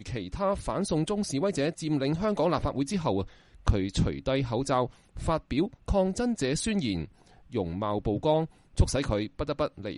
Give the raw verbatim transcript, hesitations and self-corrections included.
其他反送中示威者佔領香港立法會之後，佢除低口罩發表抗爭者宣言，容貌曝光，促使佢不得不離